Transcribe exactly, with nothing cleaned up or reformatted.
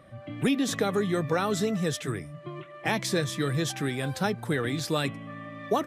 Rediscover your browsing history. Access your history and type queries like, "What